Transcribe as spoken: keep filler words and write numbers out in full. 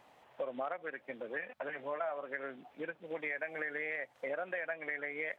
ஒரு மரபு இருக்கின்றது. அதே போல அவர்கள் இருக்கக்கூடிய இடங்களிலேயே, இறந்த இடங்களிலேயே